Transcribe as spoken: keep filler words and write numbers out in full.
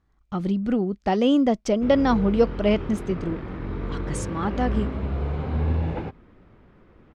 ಅವ್ರಿಬ್ರೂ ತಲೆಯಿಂದ ಚೆಂಡನ್ನ ಹೊಡ್ಯೋಕ್ ಪ್ರಯತ್ನಿಸ್ತಿದ್ರು. ಅಕಸ್ಮಾತಾಗಿ